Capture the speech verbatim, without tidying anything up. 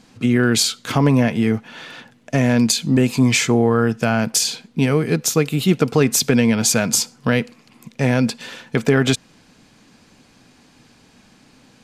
beers coming at you and making sure that, you know, it's like you keep the plate spinning in a sense, right? And if they're just